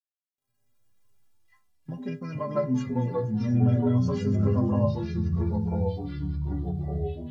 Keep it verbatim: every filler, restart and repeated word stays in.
ممكن يكون المبلغ مش كبير، ما يوصلش لكذا.